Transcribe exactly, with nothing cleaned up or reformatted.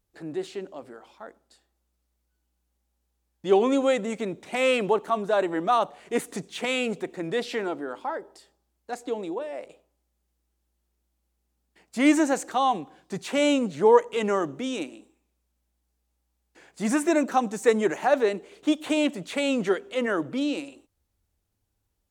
condition of your heart. The only way that you can tame what comes out of your mouth is to change the condition of your heart. That's the only way. Jesus has come to change your inner being. Jesus didn't come to send you to heaven. He came to change your inner being.